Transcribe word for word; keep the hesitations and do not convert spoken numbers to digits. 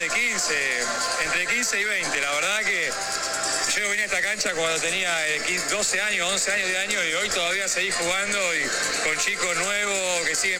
quince, entre quince y veinte, la verdad que yo vine a esta cancha cuando tenía doce años, once años de año y hoy todavía seguí jugando y con chicos nuevos que siguen